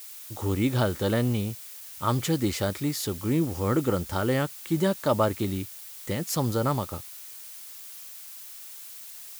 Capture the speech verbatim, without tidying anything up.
घुरी घालतल्यांनी आमच्या देशांतलीं सगळीं व्हड ग्रंथालयां कित्याक काबार केलीं तेंच समजना म्हाका.